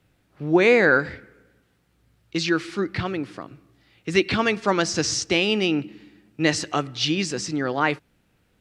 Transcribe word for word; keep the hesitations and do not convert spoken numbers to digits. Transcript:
where is your fruit coming from? Is it coming from a sustainingness of Jesus in your life?